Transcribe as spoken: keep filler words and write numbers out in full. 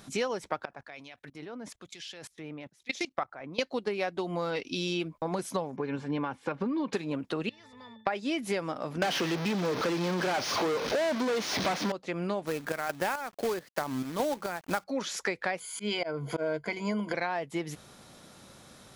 делать, пока такая неопределенность с путешествиями. Спешить пока некуда, я думаю, и мы снова будем заниматься внутренним туризмом. Поедем в нашу любимую Калининградскую область, посмотрим новые города, коих там много. На Куршской косе в Калининграде, в